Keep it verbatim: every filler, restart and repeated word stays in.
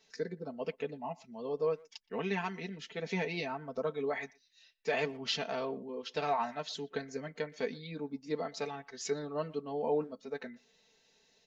كتير جدا لما اقعد اتكلم معاهم في الموضوع دوت يقول لي يا عم ايه المشكله فيها ايه يا عم، ده راجل واحد تعب وشقى واشتغل على نفسه، وكان زمان كان فقير، وبيدي بقى مثال عن كريستيانو رونالدو ان هو اول ما ابتدى كان